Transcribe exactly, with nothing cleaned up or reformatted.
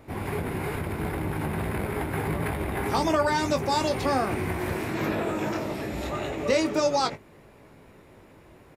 Coming around the final turn, Dave Milwaukee.